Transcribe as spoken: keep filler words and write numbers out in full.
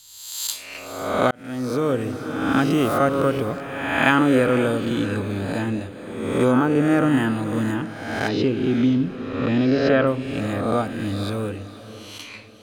Ranzori ma tye i Fat Poto dano yito lobogi i lobo Uganda jo ma gimito neno gunya kacel ki bim bene gicito i nget got Rwenzori.